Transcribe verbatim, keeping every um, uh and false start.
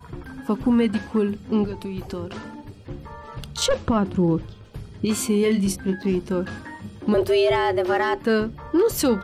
făcu medicul îngătuitor. Ce patru ochi? Zise el disprețuitor. Mântuirea adevărată nu se